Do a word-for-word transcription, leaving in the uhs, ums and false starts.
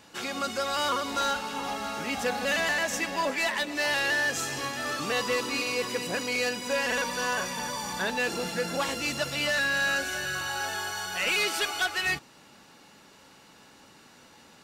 كيما دراهم ريت الناس يبغوا كاع الناس ماذا بيك فهم يا الفهم انا قلت لك وحدي دقياس عيش بقدرك